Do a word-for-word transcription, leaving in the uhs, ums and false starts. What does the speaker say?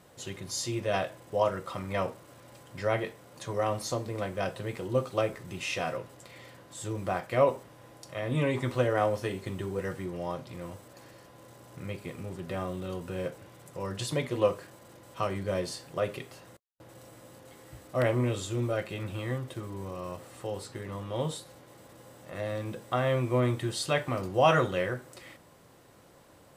So you can see that water coming out. Drag it to around something like that to make it look like the shadow. Zoom back out, and you know, you can play around with it. You can do whatever you want, you know, make it, move it down a little bit, or just make it look how you guys like it. Alright, I'm going to zoom back in here to uh, full screen almost, and I'm going to select my water layer.